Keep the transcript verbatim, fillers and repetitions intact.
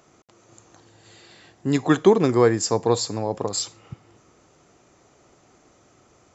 некультурно говорить с вопроса на вопрос